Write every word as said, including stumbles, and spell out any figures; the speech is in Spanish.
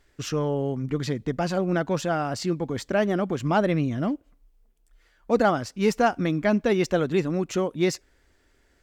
Incluso, yo qué sé, te pasa alguna cosa así un poco extraña, ¿no? Pues madre mía, ¿no? Otra más, y esta me encanta y esta la utilizo mucho, y es